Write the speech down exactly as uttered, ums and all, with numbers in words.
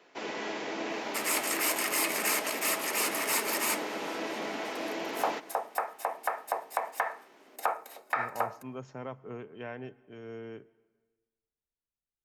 Aslında Serap, yani e,